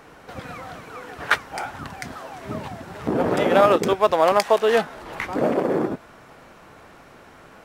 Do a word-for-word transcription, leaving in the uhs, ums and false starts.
Grábalo tú para tomar una foto yo.